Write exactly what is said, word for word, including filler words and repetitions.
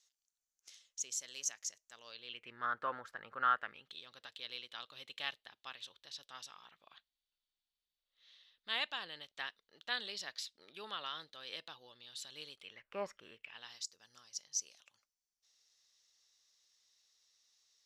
Siis sen lisäksi, että loi Lilithin maan tomusta niin kuin Aataminkin, jonka takia Lilith alkoi heti kärttää parisuhteessa tasa-arvoa. Mä epäilen, että tämän lisäksi Jumala antoi epähuomiossa Lilithille keski-ikää lähestyvän naisen sielun.